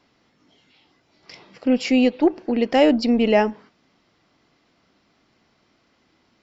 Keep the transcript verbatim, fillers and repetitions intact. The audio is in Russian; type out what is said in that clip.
включи ютуб улетают дембеля